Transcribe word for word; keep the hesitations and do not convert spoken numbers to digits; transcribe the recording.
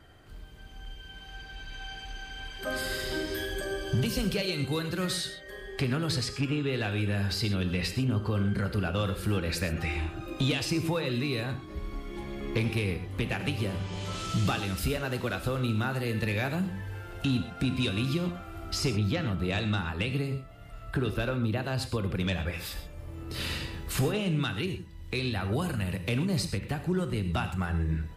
Dicen que hay encuentros que no los escribe la vida, sino el destino con rotulador fluorescente. Y así fue el día en que Petardilla, valenciana de corazón y madre entregada, y Pipiolillo, sevillano de alma alegre, cruzaron miradas por primera vez. Fue en Madrid, en la Warner, en un espectáculo de Batman.